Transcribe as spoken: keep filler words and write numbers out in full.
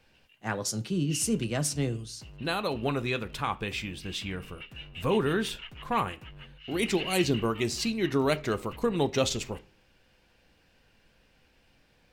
Allison Keyes, C B S News. Now to one of the other top issues this year for voters, crime. Rachel Eisenberg is Senior Director for Criminal Justice Reform